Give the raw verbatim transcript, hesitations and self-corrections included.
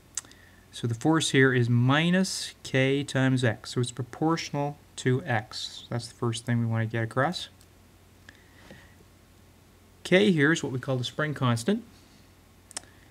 So the force here is minus k times x. So it's proportional to x. That's the first thing we want to get across. K here is what we call the spring constant.